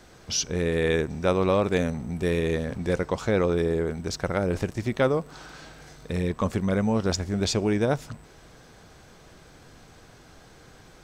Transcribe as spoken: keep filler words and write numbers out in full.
Eh, dado la orden de, de recoger o de descargar el certificado, eh, confirmaremos la estación de seguridad.